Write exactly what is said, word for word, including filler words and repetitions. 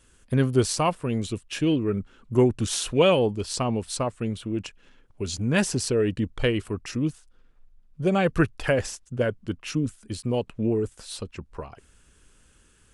And if the sufferings of children go to swell the sum of sufferings which was necessary to pay for truth, then I protest that the truth is not worth such a price.